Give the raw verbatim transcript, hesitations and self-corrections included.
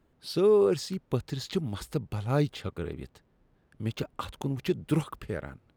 سٲرِسٕے پتھرِس چھِ مستہٕ بلاے چھٔکرٲوتھ ۔ مے٘ چھے٘ اتھ كُن وُچھِتھ در٘ۄکھ پھیران ۔